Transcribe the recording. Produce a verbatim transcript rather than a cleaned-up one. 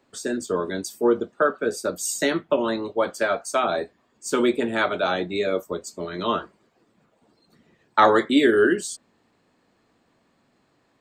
sense organs for the purpose of sampling what's outside so we can have an idea of what's going on. Our ears